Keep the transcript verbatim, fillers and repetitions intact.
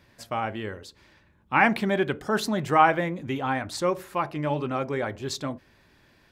five years. I am committed to personally driving the I am so fucking old and ugly, I just don't